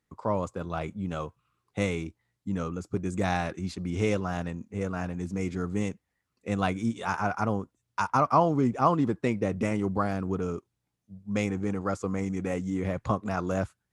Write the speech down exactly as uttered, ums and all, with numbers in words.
across that, like, you know, hey, you know, let's put this guy, he should be headlining, headlining this major event. And like, he, I, I don't, I, I don't really, I don't even think that Daniel Bryan would have main event of WrestleMania that year had Punk not left.